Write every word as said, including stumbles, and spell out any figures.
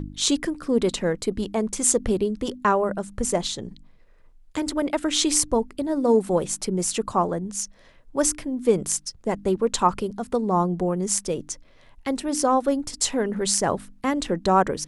She concluded her to be anticipating the hour of possession, and whenever she spoke in a low voice to Mister Collins, was convinced that they were talking of the Longbourn estate, and resolving to turn herself and her daughters